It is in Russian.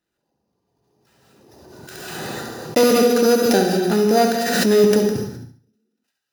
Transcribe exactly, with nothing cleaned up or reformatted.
Эрик Клэптон Unplugged на ютуб.